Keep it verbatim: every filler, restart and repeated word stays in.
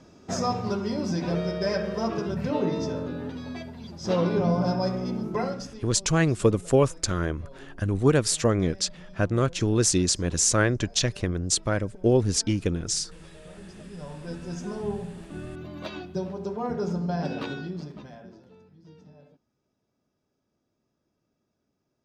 Something to music, and they have nothing to do with each other. So, you know, and like even Bernstein... He was trying for the fourth time, and would have strung it had not Ulysses made a sign to check him in spite of all his eagerness. You know, there's no... The, the word doesn't matter, the music matters.